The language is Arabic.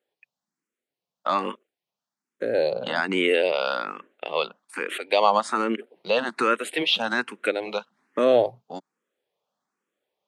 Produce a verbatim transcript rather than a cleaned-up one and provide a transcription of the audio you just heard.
اه آه، يعني آه، هقول في في الجامعة مثلا، لأن بتبقى تسليم الشهادات والكلام ده. اه